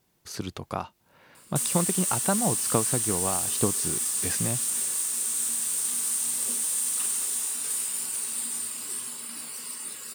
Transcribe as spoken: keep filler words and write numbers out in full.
するとか、まあ、基本的に頭を使う作業は一つですね。